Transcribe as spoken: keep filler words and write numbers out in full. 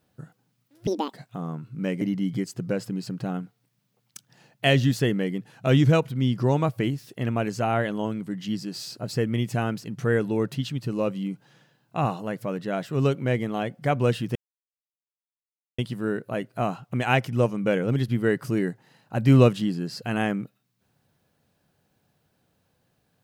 Feedback. Um, Megan, A D D gets the best of me sometime. As you say, Megan, uh, you've helped me grow in my faith and in my desire and longing for Jesus. I've said many times in prayer, Lord, teach me to love you. Ah, oh, like Father Josh. Well, look, Megan, like, God bless you. Thank, thank you for, like, ah, uh, I mean, I could love him better. Let me just be very clear. I do love Jesus, and I'm